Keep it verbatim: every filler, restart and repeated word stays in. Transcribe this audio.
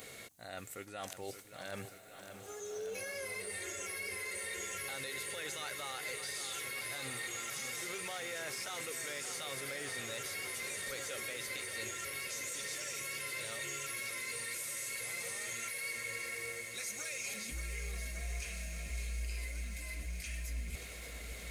um, for example, um, um, and it just plays like that. It's, and with my uh, sound up bass, it sounds amazing. This wakes up bass kicks in. You know. Let's rage.